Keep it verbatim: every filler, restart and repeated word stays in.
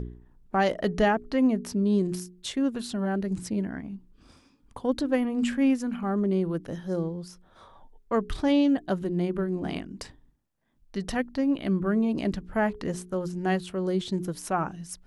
by adapting its means to the surrounding scenery, cultivating trees in harmony with the hills or plain of the neighboring land, detecting and bringing into practice those nice relations of size